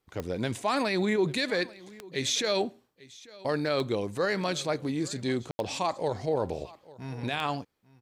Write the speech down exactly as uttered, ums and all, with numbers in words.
cover that. And then finally, we will give it a show or no-go, very much like we used to do called Hot or Horrible. Mm-hmm. Now,